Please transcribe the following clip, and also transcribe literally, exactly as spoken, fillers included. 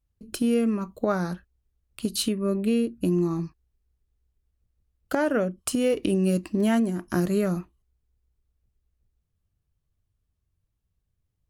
tye makwar kicibogi i ngom. Karot tye i nget nyanya aryo.